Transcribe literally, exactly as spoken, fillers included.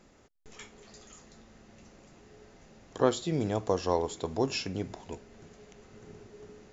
прости меня пожалуйста больше не буду